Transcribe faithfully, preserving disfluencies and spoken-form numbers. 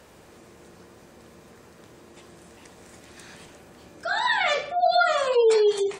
Good boy!